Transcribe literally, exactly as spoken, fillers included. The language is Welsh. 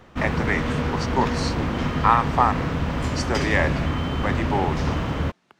edrych wrth gwrs a phan ystyried wedi bod.